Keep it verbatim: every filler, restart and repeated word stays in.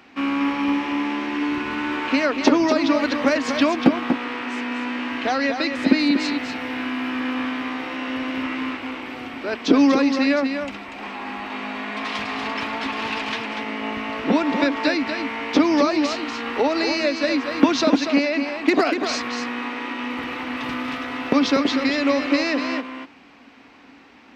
Here, two right over the crest, jump. Carry a big speed. That two right here. one fifty, two right, only easy. Push ups again, keep reps. Push ups again, okay.